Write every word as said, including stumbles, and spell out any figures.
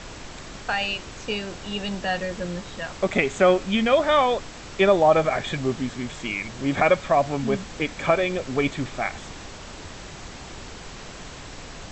fight to even better than the show. Okay, so you know how in a lot of action movies we've seen, we've had a problem with it cutting way too fast.